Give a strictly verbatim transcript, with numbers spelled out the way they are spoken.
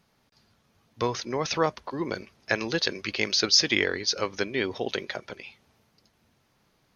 Both Northrop Grumman and Litton became subsidiaries of the new holding company.